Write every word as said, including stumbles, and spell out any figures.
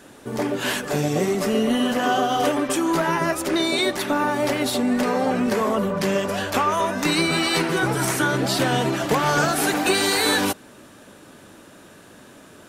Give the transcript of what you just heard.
Is it out to ask me twice? You know I'm gonna bet all because the sunshine once again.